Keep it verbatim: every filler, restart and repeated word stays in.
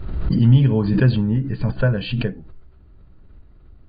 Il immigre aux États-Unis et s'installe à Chicago.